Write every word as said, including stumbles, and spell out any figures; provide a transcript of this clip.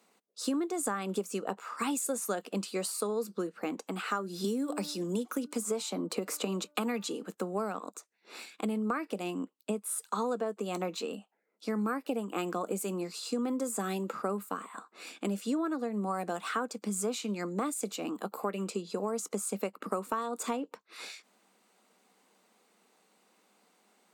Human Design gives you a priceless look into your soul's blueprint and how you are uniquely positioned to exchange energy with the world. And in marketing, it's all about the energy. Your marketing angle is in your Human Design profile. And if you want to learn more about how to position your messaging according to your specific profile type,